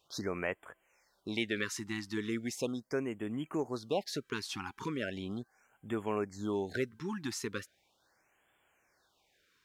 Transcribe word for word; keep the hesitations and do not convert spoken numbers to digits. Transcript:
kilomètres. Les deux Mercedes de Lewis Hamilton et de Nico Rosberg se placent sur la première ligne, devant le duo Red Bull de Sébastien